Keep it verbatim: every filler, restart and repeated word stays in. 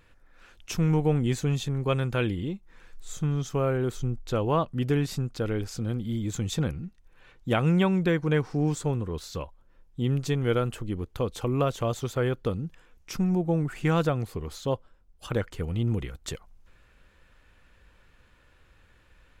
충무공 이순신과는 달리 순수할 순자와 믿을 신자를 쓰는 이 이순신은 양녕대군의 후손으로서 임진왜란 초기부터 전라좌수사였던 충무공 휘하장수로서 활약해온 인물이었죠.